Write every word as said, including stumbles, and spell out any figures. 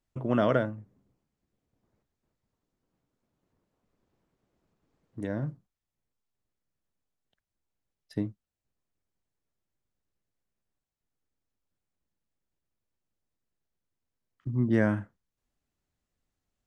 como una hora. ¿Ya? Sí. Ya.